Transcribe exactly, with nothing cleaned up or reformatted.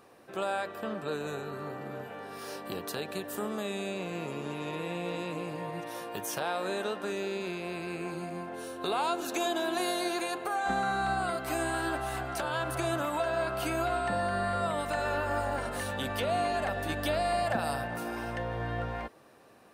Black and blue, yeah, take it from me, it's how it'll be. Love's gonna leave you broken, time's gonna work you over. You get up, you get up.